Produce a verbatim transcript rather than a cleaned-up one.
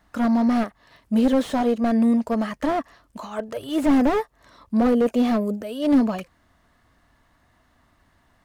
क्रममा मेरो शरीरमा नुनको मात्रा घट्दै जाँदा मैले त्यहाँ हुँदै नभए